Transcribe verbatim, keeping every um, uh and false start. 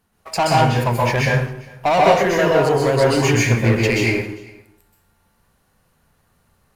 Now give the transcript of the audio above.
Tangent function. Arbitrary levels of resolution can be achieved.